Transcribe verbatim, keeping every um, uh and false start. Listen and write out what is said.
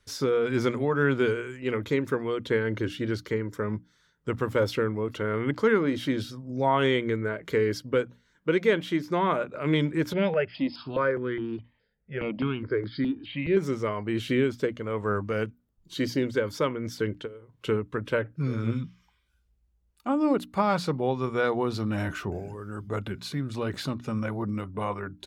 This uh, is an order that, you know, came from Wotan because she just came from the professor in Wotan. And clearly she's lying in that case. But, but again, she's not. I mean, it's not like she's slyly, you know, doing things. She she is a zombie. She is taken over, but she seems to have some instinct to, to protect mm-hmm. Although it's possible that that was an actual order, but it seems like something they wouldn't have bothered